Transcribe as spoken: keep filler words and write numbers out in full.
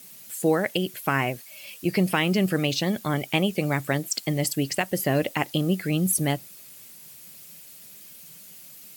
four eight five. You can find information on anything referenced in this week's episode at amy green smith